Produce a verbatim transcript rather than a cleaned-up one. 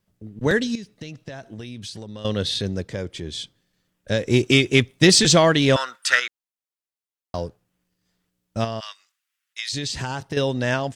Where do you think that leaves Lemonis and the coaches? Uh, if, if this is already on tape, out, um, is this Highfield now